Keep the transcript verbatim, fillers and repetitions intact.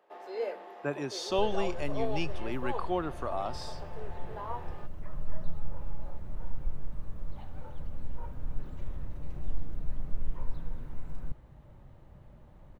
that is solely and uniquely recorded for us